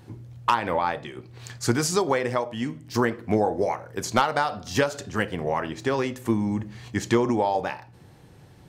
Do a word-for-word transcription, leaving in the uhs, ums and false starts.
I know I do. So this is a way to help you drink more water. It's not about just drinking water. You still eat food, you still do all that.